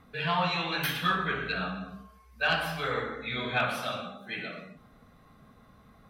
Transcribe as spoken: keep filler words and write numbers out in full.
how you'll interpret them, that's where you have some freedom.